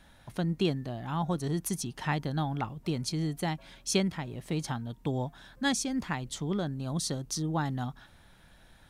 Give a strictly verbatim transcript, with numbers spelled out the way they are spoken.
分店的，然后或者是自己开的那种老店，其实在仙台也非常的多。那仙台除了牛舌之外呢，